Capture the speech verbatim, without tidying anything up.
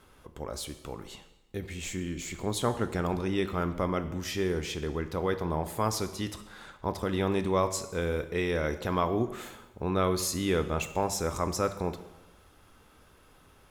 pour la suite pour lui. Et puis je suis, je suis conscient que le calendrier est quand même pas mal bouché chez les welterweight. On a enfin ce titre entre Leon Edwards euh, et euh, Kamaru. On a aussi, euh, ben, je pense, Khamzat contre